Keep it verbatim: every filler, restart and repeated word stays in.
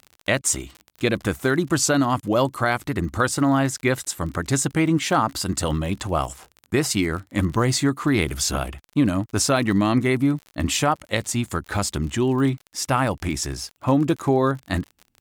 Etsy. Get up to thirty percent off well-crafted and personalized gifts from participating shops until May twelfth. This year, embrace your creative side. You know, the side your mom gave you. And shop Etsy for custom jewelry, style pieces, home decor, and